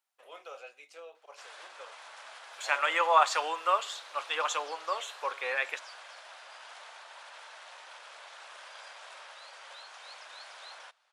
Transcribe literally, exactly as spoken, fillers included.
Segundos, has dicho por segundo. O sea, no llego a segundos, no llego a segundos porque hay que...